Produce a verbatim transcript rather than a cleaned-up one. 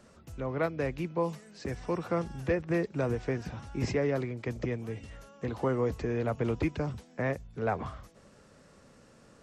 Los grandes equipos se forjan desde la defensa. Y si hay alguien que entiende el juego este de la pelotita, es Lama.